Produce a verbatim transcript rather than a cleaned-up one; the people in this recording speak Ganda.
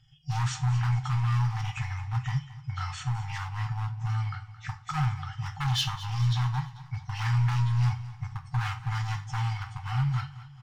Yafulumya mukama we Milton Obote ng'afulumya obweru bw'eggwanga kyokka nga yakozesa obuyinza bwe mu kuyamba ennyo mu kukulaakulanya eggwanga kubanga